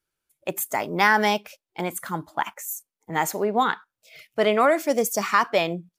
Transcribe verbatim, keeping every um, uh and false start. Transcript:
It's dynamic and it's complex. And that's what we want. But in order for this to happen,